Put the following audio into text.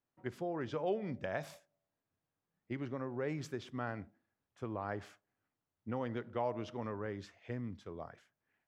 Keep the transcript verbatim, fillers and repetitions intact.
before his own death, he was going to raise this man to life, knowing that God was going to raise him to life.